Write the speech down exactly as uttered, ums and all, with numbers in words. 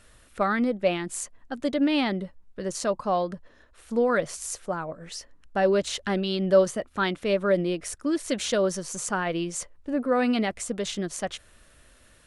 far in advance of the demand for the so-called florists' flowers, by which I mean those that find favor in the exclusive shows of societies for the growing and exhibition of such